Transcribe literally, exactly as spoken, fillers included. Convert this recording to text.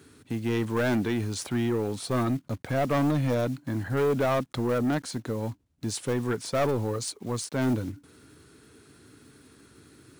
He gave Randy, his three-year-old son, a pat on the head and hurried out to where Mexico, his favorite saddle horse, was standing.